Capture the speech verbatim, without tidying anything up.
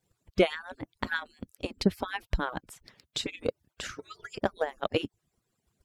down um, into five parts to truly allow each